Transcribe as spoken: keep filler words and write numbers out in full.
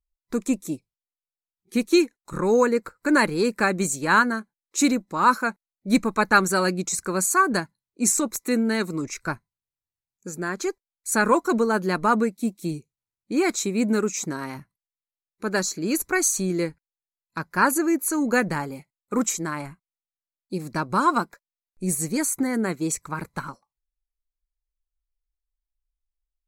то кики. Кики – кролик, канарейка, обезьяна, черепаха, гиппопотам зоологического сада и собственная внучка. Значит, сорока была для бабы Кики и, очевидно, ручная. Подошли и спросили. Оказывается, угадали. Ручная. И вдобавок известная на весь квартал.